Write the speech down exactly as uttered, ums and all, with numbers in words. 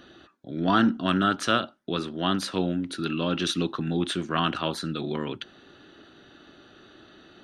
One Onata was once home to the largest locomotive roundhouse in the world.